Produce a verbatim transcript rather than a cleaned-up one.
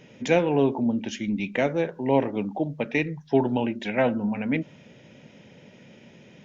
Finalitzada la documentació indicada, l'òrgan competent formalitzarà el nomenament.